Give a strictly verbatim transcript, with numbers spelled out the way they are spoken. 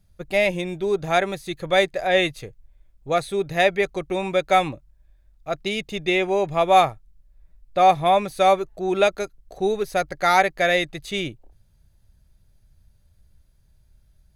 सबकेँ हिन्दू धर्म सिखबैत अछि, वसुधैव कुटुम्बकम, अतिथि देवो भवः, तऽ हमसब कुलक खूब सत्कार करैत छी।